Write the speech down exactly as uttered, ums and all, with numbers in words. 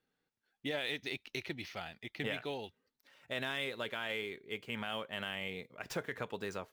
Yeah, it, it it could be fine. It could yeah. be gold. And I like I it came out and I I took a couple days off